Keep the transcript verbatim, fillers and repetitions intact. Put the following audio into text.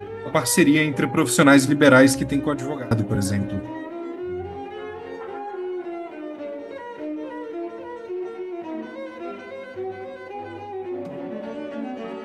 a parceria entre profissionais liberais que tem com o advogado, por exemplo.